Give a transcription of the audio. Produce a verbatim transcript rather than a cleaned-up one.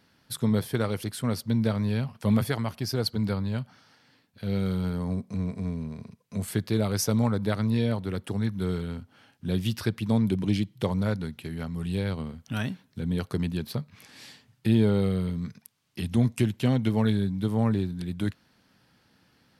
Parce qu'on m'a fait la réflexion la semaine dernière, enfin on m'a fait remarquer ça la semaine dernière. Euh, on, on, on fêtait là récemment la dernière de la tournée de La vie trépidante de Brigitte Tornade, qui a eu un Molière, euh, ouais. la meilleure comédie de ça. Et, euh, et donc quelqu'un devant les, devant les, les deux